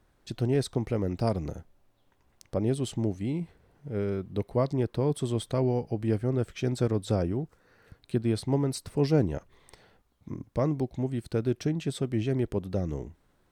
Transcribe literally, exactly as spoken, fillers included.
Czy to nie jest komplementarne? Pan Jezus mówi dokładnie to, co zostało objawione w Księdze Rodzaju, kiedy jest moment stworzenia. Pan Bóg mówi wtedy: czyńcie sobie ziemię poddaną.